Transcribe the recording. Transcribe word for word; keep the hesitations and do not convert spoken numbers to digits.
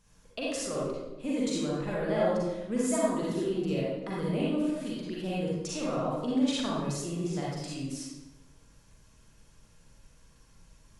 Exploit, hitherto unparalleled, resounded through India, and the name of the feat became the terror of English commerce in these latitudes.